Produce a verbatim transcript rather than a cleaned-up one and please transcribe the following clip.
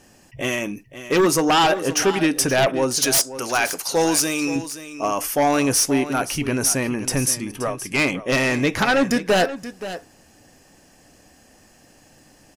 And it was a lot attributed to that was just the lack of closing, uh, falling asleep, not keeping the same intensity throughout the game. And they kind of did that